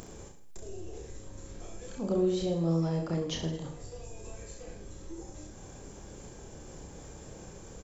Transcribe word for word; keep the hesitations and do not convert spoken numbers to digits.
Грузия, малая кончали.